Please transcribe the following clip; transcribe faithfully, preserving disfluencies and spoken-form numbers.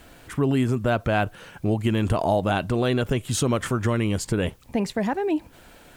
It really isn't that bad, and we'll get into all that. Delana, thank you so much for joining us today. Thanks for having me.